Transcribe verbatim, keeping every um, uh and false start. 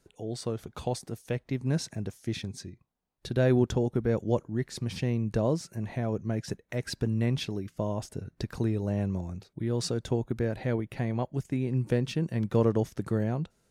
also for cost effectiveness and efficiency. Today we'll talk about what Rick's machine does and how it makes it exponentially faster to clear landmines. We also talk about how we came up with the invention and got it off the ground.